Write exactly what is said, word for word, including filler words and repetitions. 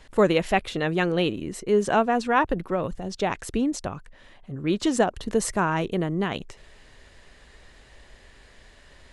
for the affection of young ladies is of as rapid growth as Jack's beanstalk, and reaches up to the sky in a night.